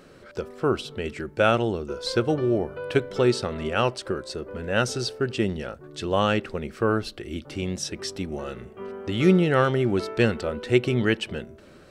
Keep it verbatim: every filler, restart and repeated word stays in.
The first major battle of the Civil War took place on the outskirts of Manassas, Virginia, July twenty-first, eighteen sixty-one. The Union Army was bent on taking Richmond,